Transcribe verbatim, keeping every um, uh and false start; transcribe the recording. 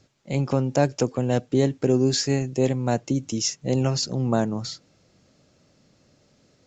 En contacto con la piel produce dermatitis en los humanos.